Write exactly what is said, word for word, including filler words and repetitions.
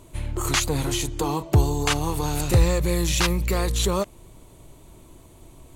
Хоч не гроші, то полова. В тебе жінка чо